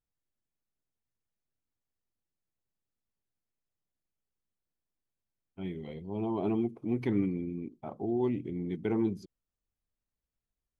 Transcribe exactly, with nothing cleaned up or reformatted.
ايوه ايوه، هو انا انا ممكن ممكن اقول ان بيراميدز